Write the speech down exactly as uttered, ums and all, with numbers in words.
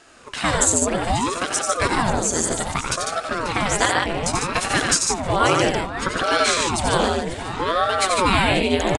Chaos is what affects chaos is the fact. How's that affects wider.